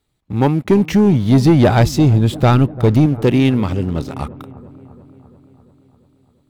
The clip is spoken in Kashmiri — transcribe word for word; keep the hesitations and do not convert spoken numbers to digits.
مُمکِن چھُ یہِ زِ یہِ آسہِ ہندوستانُک قدیٖم تریٖن محلَن منٛز اکھ۔